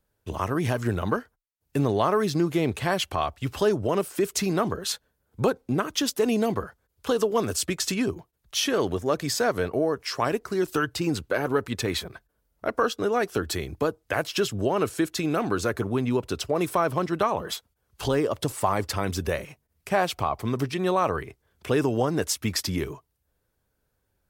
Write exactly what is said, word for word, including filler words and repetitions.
Lottery have your number? In the lottery's new game Cash Pop, you play one of fifteen numbers. But not just any number. Play the one that speaks to you. Chill with Lucky seven or try to clear thirteen's bad reputation. I personally like thirteen, but that's just one of fifteen numbers that could win you up to twenty-five hundred dollars. Play up to five times a day. Cash Pop from the Virginia Lottery. Play the one that speaks to you.